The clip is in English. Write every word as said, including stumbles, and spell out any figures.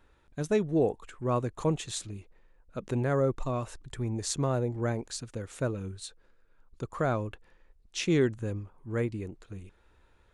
As they walked rather consciously up the narrow path between the smiling ranks of their fellows, the crowd cheered them radiantly.